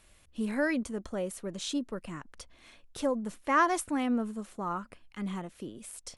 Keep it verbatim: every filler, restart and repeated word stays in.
He hurried to the place where the sheep were kept, killed the fattest lamb of the flock, and had a feast.